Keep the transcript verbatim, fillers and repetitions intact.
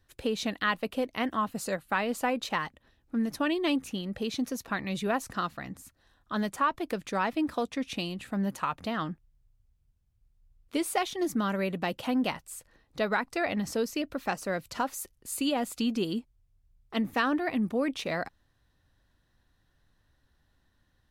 patient advocate and officer fireside chat from the twenty nineteen Patients as Partners U S Conference on the topic of driving culture change from the top down. This session is moderated by Ken Getz, Director and Associate Professor of Tufts C S D D, and founder and board chair.